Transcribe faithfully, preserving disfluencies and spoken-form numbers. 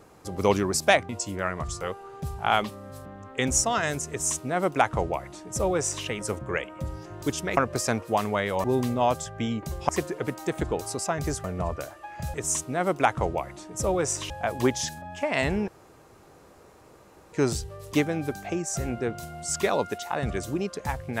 With all due respect, E T very much so. Um, in science, it's never black or white. It's always shades of gray, which makes one hundred percent one way or will not be a bit difficult. So scientists are not there. It's never black or white. It's always, uh, which can, because given the pace and the scale of the challenges, we need to act now.